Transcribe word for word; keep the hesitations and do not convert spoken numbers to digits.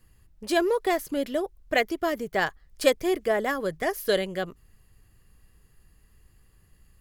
జమ్మూ కాశ్మీర్ లో ప్రతిపాదిత ఛథేర్గాలా వద్ద సొరంగం.